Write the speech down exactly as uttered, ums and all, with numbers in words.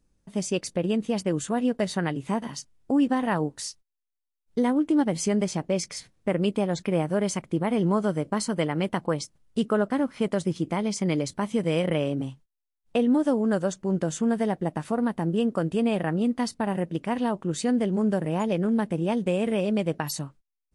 y experiencias de usuario personalizadas, U I barra U X. La última versión de Shapex permite a los creadores activar el modo de paso de la MetaQuest y colocar objetos digitales en el espacio de R M. El modo uno punto dos punto uno de la plataforma también contiene herramientas para replicar la oclusión del mundo real en un material de R M de paso.